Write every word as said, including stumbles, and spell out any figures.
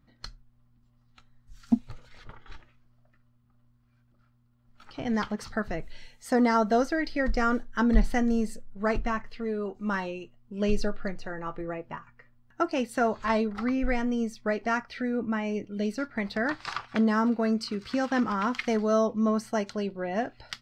Okay, and that looks perfect. So now those are adhered down. I'm going to send these right back through my laser printer and I'll be right back. Okay, so I re-ran these right back through my laser printer and now I'm going to peel them off. They will most likely rip.